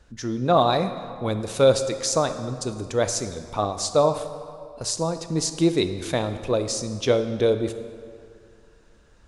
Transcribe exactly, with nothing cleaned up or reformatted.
drew nigh when the first excitement of the dressing had passed off, a slight misgiving found place in Joan Durbeyfield.